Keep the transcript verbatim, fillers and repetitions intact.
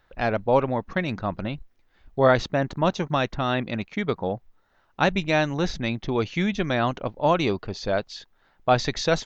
at a Baltimore printing company, where I spent much of my time in a cubicle, I began listening to a huge amount of audio cassettes by successful